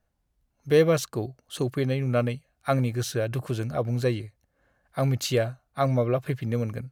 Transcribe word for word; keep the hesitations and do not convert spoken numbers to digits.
बे बासखौ सौफैनाय नुनानै आंनि गोसोआ दुखुजों आबुं जायो। आं मिथिया आं माब्ला फैफिन्नो मोनगोन।